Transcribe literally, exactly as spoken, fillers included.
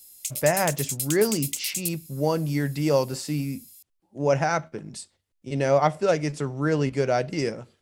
bad, just really cheap one-year deal to see what happens. You know, I feel like it's a really good idea.